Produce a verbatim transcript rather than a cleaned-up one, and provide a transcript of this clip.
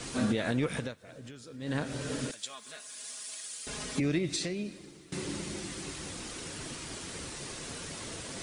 بأن يحذف جزء منها؟ الجواب لا، يريد شيء